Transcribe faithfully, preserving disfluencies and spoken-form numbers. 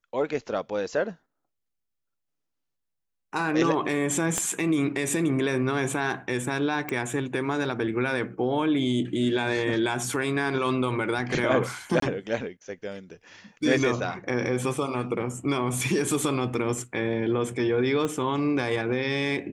Orchestra, ¿puede ser? Ah, Es la- no, esa es en, in- es en inglés, ¿no? Esa, esa es la que hace el tema de la película de Paul y, y la de Last Train in London, ¿verdad? Creo. Claro, claro, claro, exactamente. No Sí, es no, esa. eh, esos son otros. No, sí, esos son otros. Eh, los que yo digo son de allá de,